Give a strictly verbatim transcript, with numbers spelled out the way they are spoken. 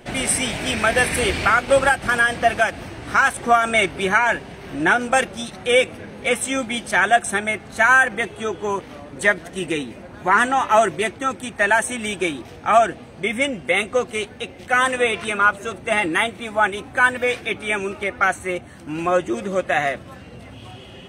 PC की मदद से बागडोगरा थाना अंतर्गत खासखुआ में बिहार नंबर की एक एसयूवी चालक समेत चार व्यक्तियों को जब्त की गई। वाहनों और व्यक्तियों की तलाशी ली गई और विभिन्न बैंकों के इक्यानवे एटीएम, आप सोचते हैं नाइन्टी वन इक्यानवे एटीएम उनके पास से मौजूद होता है।